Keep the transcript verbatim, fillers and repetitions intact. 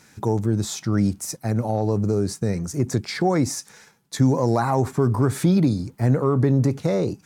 go over the streets and all of those things. It's a choice to allow for graffiti and urban decay.